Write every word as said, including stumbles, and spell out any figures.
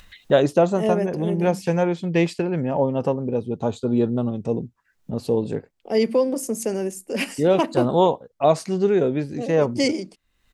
Ya istersen sen Evet de bunun biraz öyleymiş. senaryosunu değiştirelim ya. Oynatalım biraz böyle taşları yerinden oynatalım. Nasıl olacak? Ayıp olmasın senariste. Yok canım o aslı duruyor. Biz şey yap. Geyik.